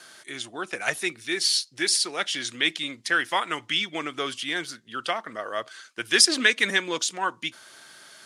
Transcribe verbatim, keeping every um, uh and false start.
is worth it. I think this this selection is making Terry Fontenot be one of those G Ms that you're talking about, Rob, that this is making him look smart. Be-